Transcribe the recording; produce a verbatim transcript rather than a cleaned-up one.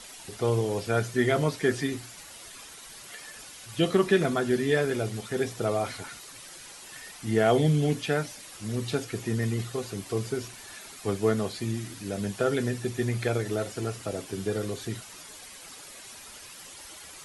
todo, o sea, digamos que sí. Yo creo que la mayoría de las mujeres trabaja y aún muchas, muchas que tienen hijos, entonces, pues bueno, sí, lamentablemente tienen que arreglárselas para atender a los hijos.